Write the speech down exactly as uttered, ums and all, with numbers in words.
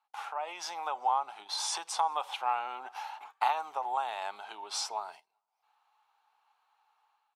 praising the one who sits on the throne and the Lamb who was slain.